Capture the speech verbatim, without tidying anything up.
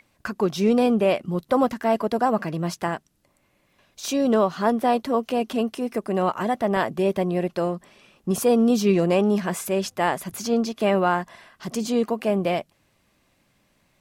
過去じゅうねんで最も高いことが分かりました。州の犯罪統計研究局の新たなデータによると、にせんにじゅうよねんに発生した殺人事件ははちじゅうごけんで、